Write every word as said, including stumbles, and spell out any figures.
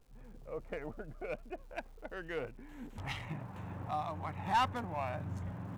Okay, we're good. We're good. Uh, what happened was,